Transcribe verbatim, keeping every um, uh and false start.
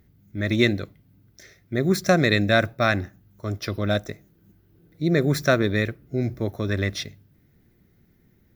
Meriendo. Me gusta merendar pan con chocolate y me gusta beber un poco de leche.